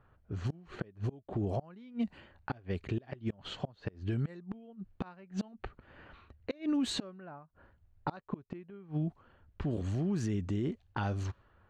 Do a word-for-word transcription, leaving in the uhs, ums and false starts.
Vous faites vos cours en ligne avec l'Alliance française de Melbourne, par exemple, et nous sommes là, à côté de vous, pour vous aider à vous